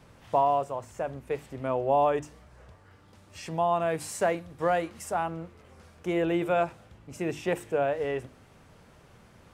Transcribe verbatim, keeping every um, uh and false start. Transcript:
Bars are seven fifty mil wide. Shimano Saint brakes and gear lever. You see the shifter is